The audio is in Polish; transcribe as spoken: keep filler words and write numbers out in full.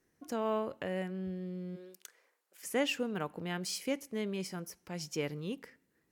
to ym, w zeszłym roku miałam świetny miesiąc październik.